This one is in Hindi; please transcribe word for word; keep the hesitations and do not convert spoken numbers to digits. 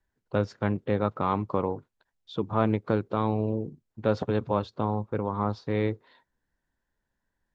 दस घंटे का काम करो। सुबह निकलता हूँ, दस बजे पहुँचता हूँ, फिर वहाँ से